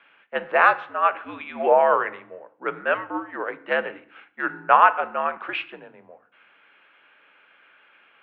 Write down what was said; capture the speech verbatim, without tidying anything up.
And that's not who you are anymore. Remember your identity. You're not a non-Christian anymore.